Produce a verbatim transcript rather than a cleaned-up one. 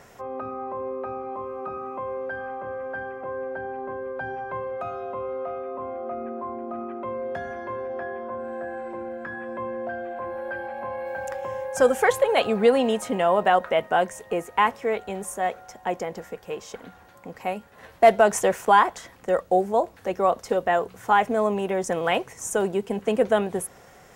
So the first thing that you really need to know about bed bugs is accurate insect identification, okay? Bed bugs, they're flat, they're oval, they grow up to about five millimeters in length, so you can think of them as